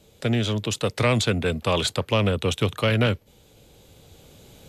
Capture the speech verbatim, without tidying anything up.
niin sanotusta transcendentaalista planeetoista, jotka ei näy